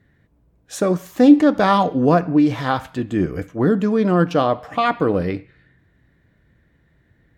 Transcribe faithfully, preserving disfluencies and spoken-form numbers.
So think about what we have to do. If we're doing our job properly,